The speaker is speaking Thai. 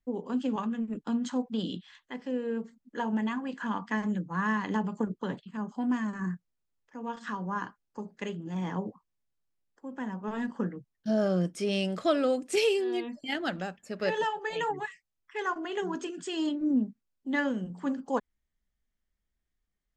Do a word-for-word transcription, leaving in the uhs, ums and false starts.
ถูกอ้นคิดว่ามันอ้นโชคดีแต่คือเรามานั่งวิเคราะห์กันหรือว่าเราเป็นคนเปิดให้เขาเข้ามาเพราะว่าเขาอะกดกริ่งแล้วพูดไปแล้วก็ขนลุกเออจริงคนลุกจริงเอันเนี้ยเหมือนแบบเธอเปิดตัวคือเราไม่เองรู้ว่าคือเราไม่รู้จริงๆหนึ่งคุณกด